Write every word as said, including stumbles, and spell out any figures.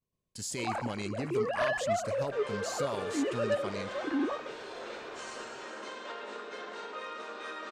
to save money and give them options to help themselves during the financial